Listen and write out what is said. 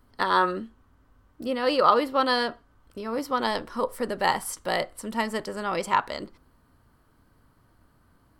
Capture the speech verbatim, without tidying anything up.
Um, you know, you always want to, you always want to hope for the best, but sometimes that doesn't always happen.